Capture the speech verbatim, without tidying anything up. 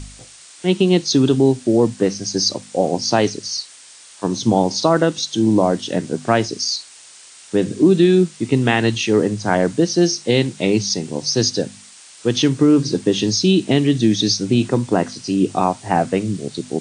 making it suitable for businesses of all sizes, from small startups to large enterprises. With Odoo, you can manage your entire business in a single system, which improves efficiency and reduces the complexity of having multiple